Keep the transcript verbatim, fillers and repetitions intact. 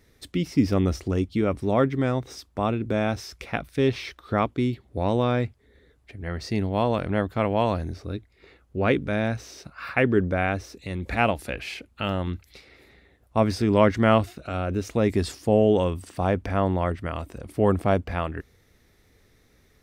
Species on this lake, you have largemouth, spotted bass, catfish, crappie, walleye, which I've never seen a walleye, I've never caught a walleye in this lake, white bass, hybrid bass, and paddlefish. Um, obviously largemouth, uh, this lake is full of five pound largemouth, four and five pounder.